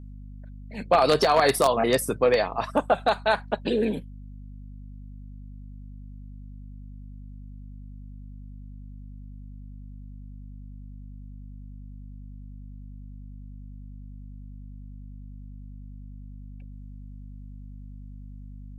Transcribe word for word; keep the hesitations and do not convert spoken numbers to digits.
不好都叫外送了，也死不了。